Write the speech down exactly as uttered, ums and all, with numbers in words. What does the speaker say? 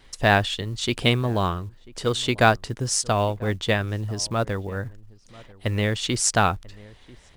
fashion she came along, till she got to the stall where Jem and his mother were, and there she stopped.